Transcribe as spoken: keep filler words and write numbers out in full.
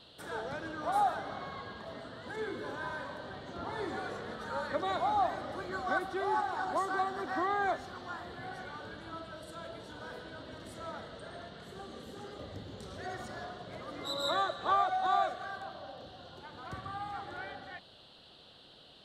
Come on. Pitches. Work on the grip. Up, up, up.